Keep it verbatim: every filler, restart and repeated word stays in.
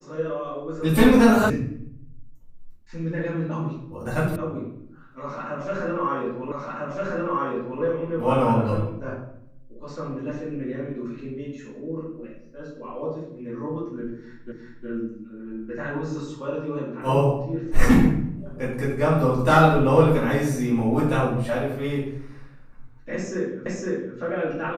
صغيره او مثلا الفيلم ده دخل. الفيلم ده جامد قوي دخلت. قوي. انا حرفيا خلاني اعيط والله، حرفيا خلاني اعيط والله، عمري ما وانا اعيط على والله. الفيلم ده. وقسما بالله فيلم جامد، وفي كميه شعور واحساس وعواطف من الروبوت لل... لل... بتاع الوز الصغيره دي وهي بتعلمه اه تطير. فيلم كانت كانت جامده، والثعلب اللي هو اللي كان عايز يموتها ومش عارف ايه. تحس تحس فجاه الثعلب